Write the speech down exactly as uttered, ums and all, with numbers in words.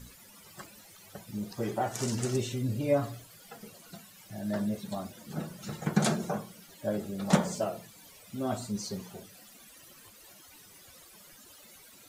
You put it back in position here, and then this one goes in like so. Nice and simple.